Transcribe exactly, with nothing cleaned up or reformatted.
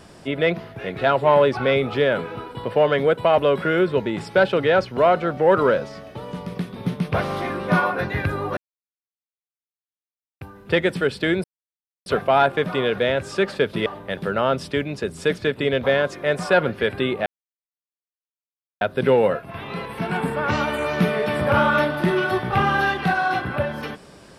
Evening in Cal Poly's main gym. Performing with Pablo Cruz will be special guest Roger Borderis. What you gonna do? Tickets for students are five fifty in advance, six fifty, and for non-students it's six fifty in advance and seven fifty at the door.